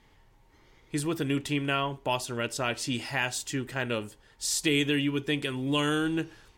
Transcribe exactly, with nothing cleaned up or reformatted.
He's with a new team now, Boston Red Sox. He has to kind of stay there, you would think, and learn